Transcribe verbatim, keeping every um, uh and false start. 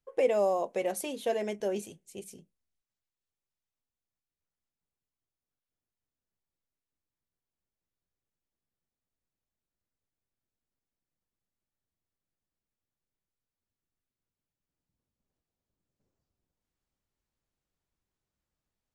pero, pero sí, yo le meto bici, sí, sí.